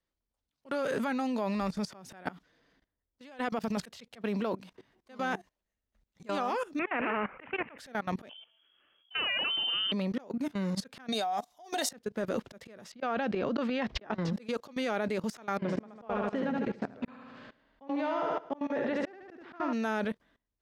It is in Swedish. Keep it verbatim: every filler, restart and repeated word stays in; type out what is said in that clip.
Och då var det någon gång någon som sa så här, du gör det här bara för att man ska trycka på din blogg. Jag bara, ja, ja men det finns också en annan poäng. I min blogg mm. så kan jag, om receptet behöver uppdateras, göra det. Och då vet jag att mm. jag kommer göra det hos alla andra med bara sidan till exempel. Om, jag, om receptet hamnar